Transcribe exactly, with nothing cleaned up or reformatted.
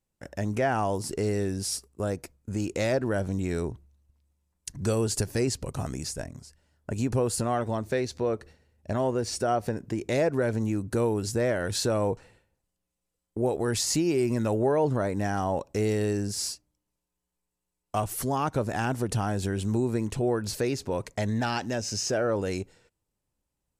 and gals is like the ad revenue goes to Facebook on these things. Like you post an article on Facebook and all this stuff, and the ad revenue goes there. So what we're seeing in the world right now is a flock of advertisers moving towards Facebook and not necessarily